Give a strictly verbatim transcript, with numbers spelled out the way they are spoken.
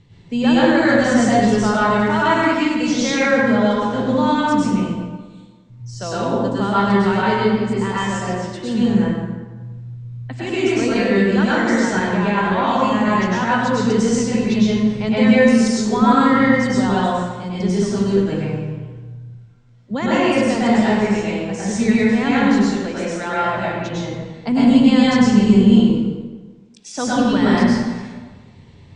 The younger of them said to his father, Father, give me the share of wealth that belongs to me. So the father divided his assets between them. A few days later, the younger son gathered all he had and traveled to a distant region, and there he squandered his wealth in dissolute living. When he had spent everything, a severe famine took place throughout that region, and he began to be in need. So he went